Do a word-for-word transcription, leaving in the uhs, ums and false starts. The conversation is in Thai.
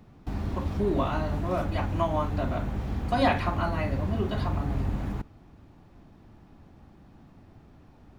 ปวดหัวแล้วก็แบบอยากนอนแต่แบบก็อยากทำอะไรแต่ก็ไม่รู้จะทำอะไร